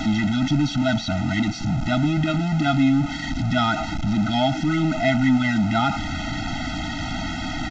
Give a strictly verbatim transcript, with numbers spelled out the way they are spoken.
is you go to this website, right? It's w w w dot the golf room everywhere dot